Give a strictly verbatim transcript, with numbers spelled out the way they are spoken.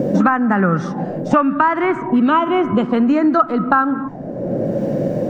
Vándalos. Son padres y madres defendiendo el pan